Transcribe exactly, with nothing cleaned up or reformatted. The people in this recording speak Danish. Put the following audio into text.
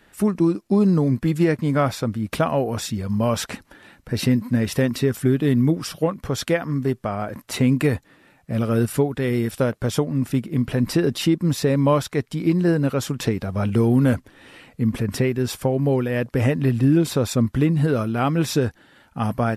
Fuldt ud uden nogen bivirkninger, som vi er klar over, siger Musk. Patienten er i stand til at flytte en mus rundt på skærmen ved bare at tænke. Allerede få dage efter, at personen fik implanteret chippen, sagde Musk, at de indledende resultater var lovende. Implantatets formål er at behandle lidelser som blindhed og lammelse. Arbejdet